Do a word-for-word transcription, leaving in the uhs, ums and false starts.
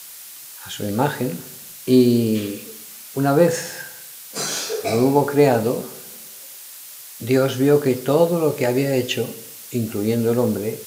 a su imagen, y una vez lo hubo creado, Dios vio que todo lo que había hecho, incluyendo el hombre,